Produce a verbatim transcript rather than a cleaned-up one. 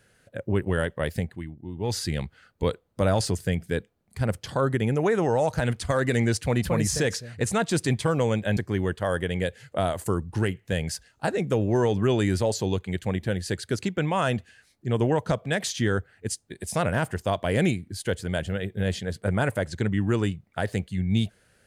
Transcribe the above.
where I, I think we, we will see them. But but I also think that kind of targeting in the way that we're all kind of targeting this twenty twenty-six, yeah. It's not just internal and ethically we're targeting it uh, for great things. I think the world really is also looking at twenty twenty-six, because keep in mind, you know, the World Cup next year, it's it's not an afterthought by any stretch of the imagination. As a matter of fact, it's going to be really, I think, unique